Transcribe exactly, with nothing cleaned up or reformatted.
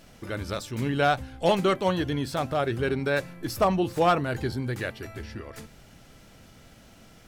organizasyonuyla on dört on yedi Nisan tarihlerinde İstanbul Fuar Merkezi'nde gerçekleşiyor.